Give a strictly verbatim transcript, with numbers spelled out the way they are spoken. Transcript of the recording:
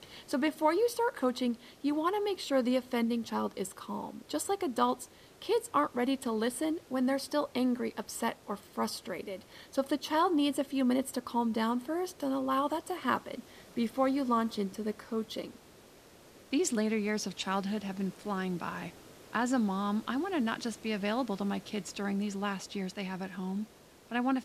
So before you start coaching, you want to make sure the offending child is calm. Just like adults, kids aren't ready to listen when they're still angry, upset, or frustrated. So if the child needs a few minutes to calm down first, then allow that to happen before you launch into the coaching. These later years of childhood have been flying by. As a mom, I want to not just be available to my kids during these last years they have at home, but I want to